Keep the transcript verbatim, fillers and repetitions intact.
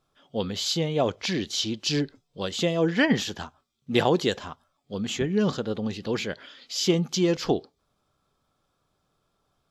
我们先要知其知，我先要认识它，了解它。我们学任何的东西都是先接触，